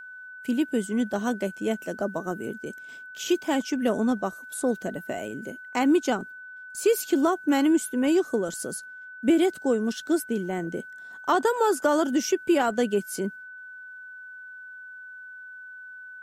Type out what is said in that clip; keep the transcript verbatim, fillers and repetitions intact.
Filip özünü daha qətiyyətlə qabağa verdi. Kişi təəccüblə ona baxıb sol tərəfə əyildi. Əmican, siz ki, lap mənim üstümə yıxılırsınız. Beret qoymuş qız dilləndi. Adam az qalır düşüb piyada getsin.